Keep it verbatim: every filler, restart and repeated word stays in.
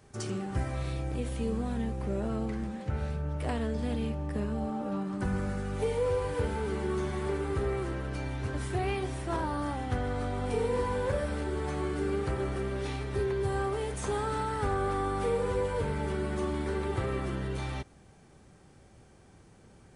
If you wanna grow, you gotta let it go. You, afraid to fall. You, you know it's all.